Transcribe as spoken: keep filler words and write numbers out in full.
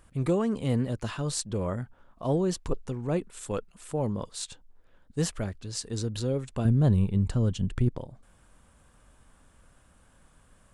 In going in at the house door, always put the right foot foremost. This practice is observed by many intelligent people.